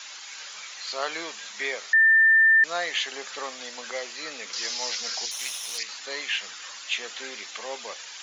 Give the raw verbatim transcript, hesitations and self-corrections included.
Салют, Сбер. Знаешь электронные магазины, где можно купить PlayStation четыре Probo